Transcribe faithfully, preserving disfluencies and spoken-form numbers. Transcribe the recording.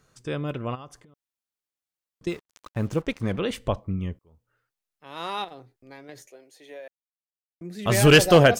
T M R dvanáct. Ty Entropik nebyly špatný, jako. A, nemyslím si, že... Musíš a Zure z toho head,